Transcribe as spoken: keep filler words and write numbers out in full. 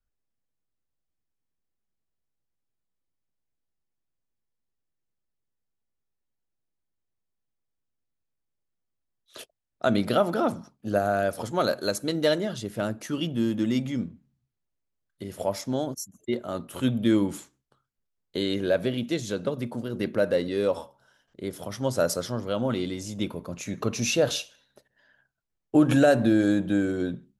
Ah, mais grave, grave. La, franchement, la, la semaine dernière, j'ai fait un curry de, de légumes. Et franchement, c'était un truc de ouf. Et la vérité, j'adore découvrir des plats d'ailleurs. Et franchement, ça, ça change vraiment les, les idées, quoi. Quand tu, quand tu cherches au-delà de, de,